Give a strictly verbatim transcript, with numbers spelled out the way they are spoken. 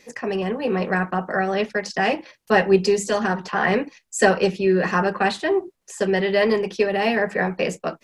coming in. We might wrap up early for today, but we do still have time. So if you have a question, submit it in in the Q and A, or if you're on Facebook,